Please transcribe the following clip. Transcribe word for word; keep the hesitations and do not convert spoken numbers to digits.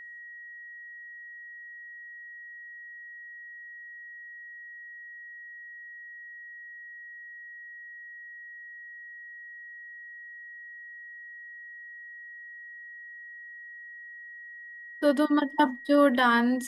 तो तुम मतलब जो डांस